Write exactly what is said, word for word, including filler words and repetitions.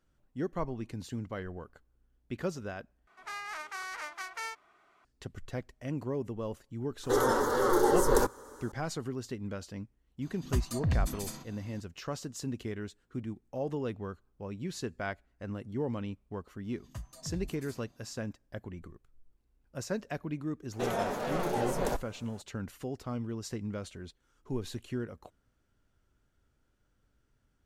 You're probably consumed by your work. Because of that, to protect and grow the wealth you work so hard for. Luckily, through passive real estate investing, you can place your capital in the hands of trusted syndicators who do all the legwork while you sit back and let your money work for you. Syndicators like Ascent Equity Group. Ascent Equity Group is led by three local professionals turned full-time real estate investors who have secured a